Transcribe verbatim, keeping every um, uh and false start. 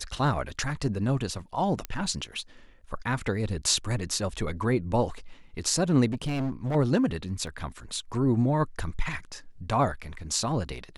cloud attracted the notice of all the passengers, for after it had spread itself to a great bulk, it suddenly became more limited in circumference, grew more compact, dark, and consolidated.